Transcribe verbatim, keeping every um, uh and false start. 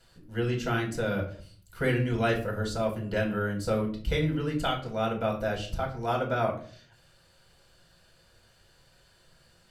really trying to create a new life for herself in Denver. And so Katie really talked a lot about that. She talked a lot about